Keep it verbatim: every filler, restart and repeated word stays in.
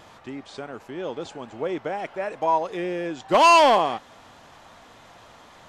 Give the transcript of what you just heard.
Deep center field. This one's way back. That ball is gone.